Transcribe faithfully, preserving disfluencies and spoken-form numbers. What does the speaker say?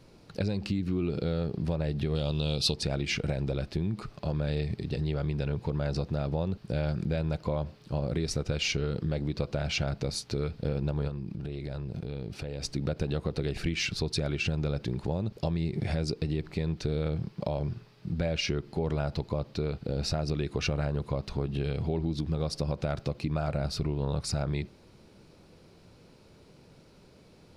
Ezen kívül van egy olyan szociális rendeletünk, amely ugye nyilván minden önkormányzatnál van, de ennek a, a részletes megvitatását azt nem olyan régen fejeztük be, tehát gyakorlatilag egy friss szociális rendeletünk van, amihez egyébként a belső korlátokat, százalékos arányokat, hogy hol húzzuk meg azt a határt, aki már rászorulónak számít,